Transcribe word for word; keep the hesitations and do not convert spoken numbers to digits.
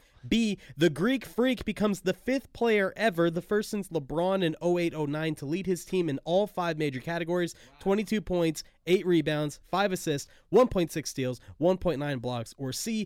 B, the Greek Freak becomes the fifth player ever, the first since LeBron in oh eight oh nine, to lead his team in all five major categories: twenty-two points, eight rebounds, five assists, one point six steals, one point nine blocks. Or C,